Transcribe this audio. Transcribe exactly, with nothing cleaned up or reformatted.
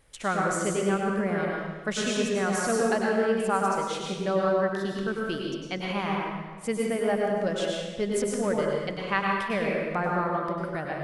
Strong was sitting on the ground, for she was now so utterly exhausted she could no longer keep her feet, and had, since they left the bush, been supported and half carried by Ronald and Gretel.